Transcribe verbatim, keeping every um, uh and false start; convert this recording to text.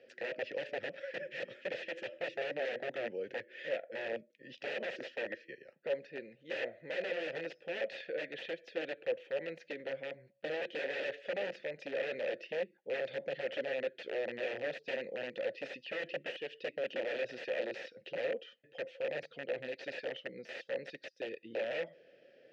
gerade nicht offen habe und ich jetzt auch nicht mal googeln wollte. Ja. Äh, ich glaube, es ist Folge vier, ja. Kommt hin. Ja, mein Name ist Johannes Port, äh, Geschäftsführer der Portformance GmbH. Bin mittlerweile fünfundzwanzig Jahre in der I T und habe mich halt schon mal mit ähm, Hosting und I T-Security beschäftigt. Mittlerweile ist es ja alles Cloud. Portformance kommt auch nächstes Jahr schon ins zwanzigste Jahr.